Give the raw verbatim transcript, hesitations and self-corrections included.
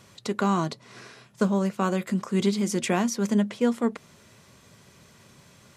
to God. The Holy Father concluded his address with an appeal for